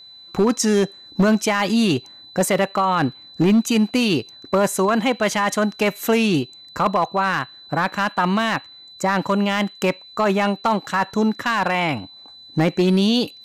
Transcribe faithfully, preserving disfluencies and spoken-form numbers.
ผู้จือเมืองจาอี้เกษตรกรลินจินตี้เปิดสวนให้ประชาชนเก็บฟรีเขาบอกว่าราคาต่ำมากจ้างคนงานเก็บก็ยังต้องขาดทุนค่าแรงในปีนี้